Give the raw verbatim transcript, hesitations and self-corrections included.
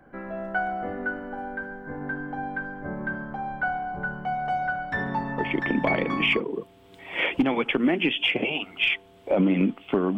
You can buy it in the showroom. You know, a tremendous change. I mean, for